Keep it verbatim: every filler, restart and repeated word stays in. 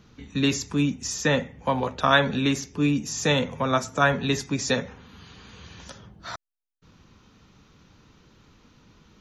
l'Esprit Saint. One more time, l'Esprit Saint. One last time, l'Esprit Saint.